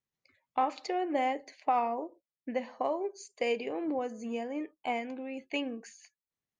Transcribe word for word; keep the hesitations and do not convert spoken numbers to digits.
After that foul, the whole stadium was yelling angry things.